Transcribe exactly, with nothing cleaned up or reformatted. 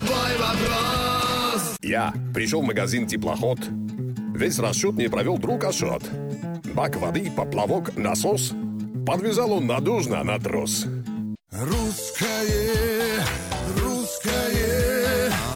Твой вопрос. Я пришел в магазин «Теплоход». Весь расчет не провел друг Ашот. Бак воды, поплавок, насос. Подвязал он надежно на трос. Русское, русское.